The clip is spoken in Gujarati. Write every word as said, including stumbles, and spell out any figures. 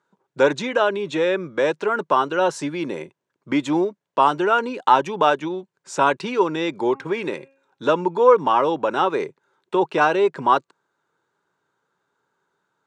દરજીડાની જેમ બે ત્રણ પાંદડાં સીવીને, બીજું પાંદડાની આજુબાજુ સાંઠીઓને ગોઠવીને, લંબગોળ માળો બનાવે, તો ક્યારેક માત્ર